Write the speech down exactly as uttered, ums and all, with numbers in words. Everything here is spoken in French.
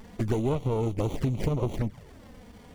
di bawah uh, Baskin Sun asli.